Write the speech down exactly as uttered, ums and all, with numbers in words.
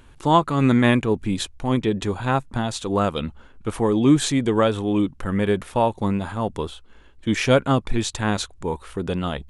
Clock on the mantelpiece pointed to half past eleven before Lucy the Resolute permitted Falkland the Helpless to shut up his task book for the night.